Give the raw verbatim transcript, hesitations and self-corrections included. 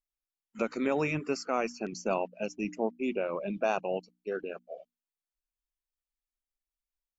The Chameleon disguised himself as the Torpedo and battled Daredevil.